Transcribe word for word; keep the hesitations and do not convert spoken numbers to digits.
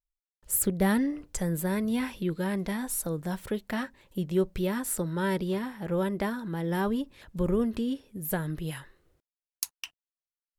Sudan, Tanzania, Uganda, South Africa, Ethiopia, Somalia, Rwanda, Malawi, Burundi, Zambia.